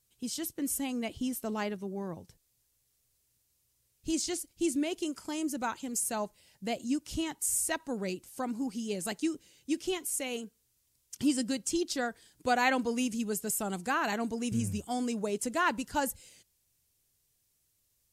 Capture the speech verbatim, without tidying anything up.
He's just been saying that he's the light of the world. He's just, he's making claims about himself that you can't separate from who he is. Like you, you can't say he's a good teacher, but I don't believe he was the Son of God. I don't believe mm. he's the only way to God, because